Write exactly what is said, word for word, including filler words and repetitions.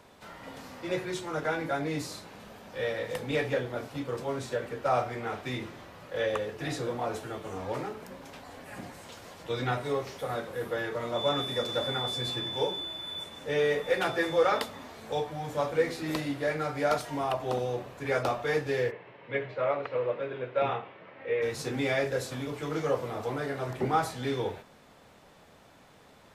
Είναι χρήσιμο να κάνει κανείς ε, μια διαλυματική προπόνηση αρκετά δυνατή ε, τρεις εβδομάδες πριν από τον αγώνα. Το δυνατό, επαναλαμβάνω ότι για τον καθένα μας είναι σχετικό. Ε, ένα τέμπορα, όπου θα τρέξει για ένα διάστημα από τριάντα πέντε μέχρι σαράντα με σαράντα πέντε λεπτά ε, σε μία ένταση λίγο πιο γρήγορα από τον αγώνα, για να δοκιμάσει λίγο